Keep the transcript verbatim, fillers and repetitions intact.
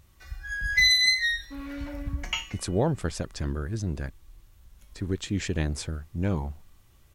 It's warm for September, isn't it? To which you should answer, no.